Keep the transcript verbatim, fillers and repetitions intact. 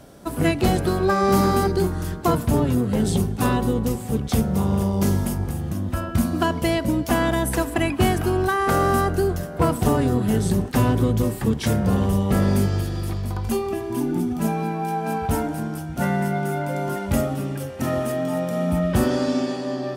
O freguês do lado, qual foi o resultado do futebol? Vá perguntar a seu freguês do lado qual foi o resultado do futebol.